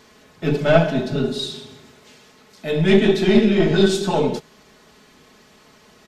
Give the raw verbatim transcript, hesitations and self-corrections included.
Ett märkligt hus. En mycket tydlig hustomt.